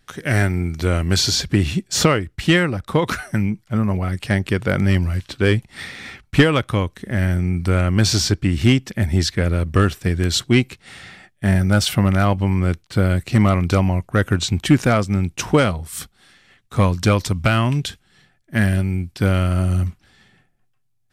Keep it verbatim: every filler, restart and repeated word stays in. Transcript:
and uh, Mississippi, sorry, Pierre Lecoq, and I don't know why I can't get that name right today, Pierre Lecoq and uh, Mississippi Heat, and he's got a birthday this week, and that's from an album that uh, came out on Delmark Records in two thousand twelve called Delta Bound, and uh,